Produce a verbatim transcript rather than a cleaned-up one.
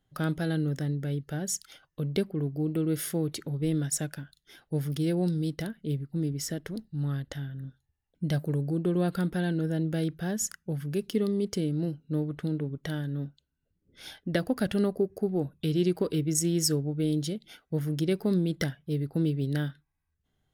Kampala Northern Bypass odde ku luguudo lw'e Fort oba e Masaka ovugirewo mita ebikumi bisatu mu ataano. Dda ku luguudo lwa Kampala Northern Bypass ovuge kilomita emu n'obutundu butaano. Ddako katono ku kkubo eririko ebiziyiza obubenje ovugireko mita ebikumi bina.